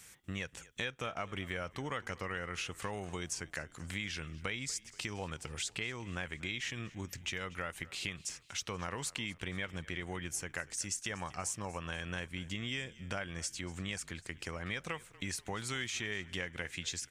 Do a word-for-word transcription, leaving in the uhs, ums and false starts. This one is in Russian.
Нет, это аббревиатура, которая расшифровывается как Vision-Based Kilometer Scale Navigation with Geographic Hints, что на русский примерно переводится как «система, основанная на видении дальностью в несколько километров, использующая географические